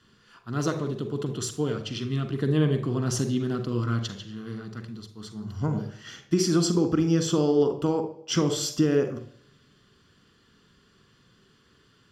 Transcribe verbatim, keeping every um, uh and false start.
A na základe to potom to spoja. Čiže my napríklad nevieme, koho nasadíme na toho hráča. Čiže aj takýmto spôsobom. Aha. Ty si so sebou priniesol to, čo ste